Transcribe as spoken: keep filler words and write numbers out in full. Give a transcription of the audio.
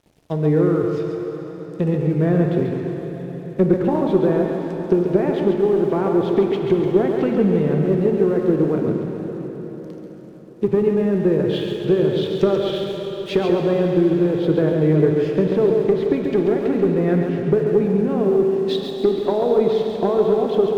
on the earth and in humanity. And because of that, the vast majority of the Bible speaks directly to men and indirectly to women. If any man this, this, thus shall a man do this or that and the other. And so it speaks directly to men, but we know it always, always also